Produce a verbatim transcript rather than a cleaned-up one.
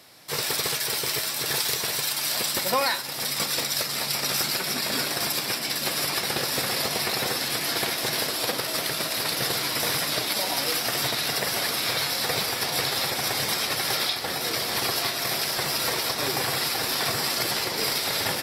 不动了。